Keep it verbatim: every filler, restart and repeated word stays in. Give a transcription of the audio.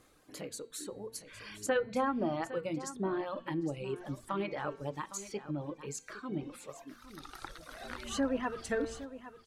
takes all sorts. So down there, we're going to smile and wave and find out where that signal is coming from. Shall we have a toast? Shall we have a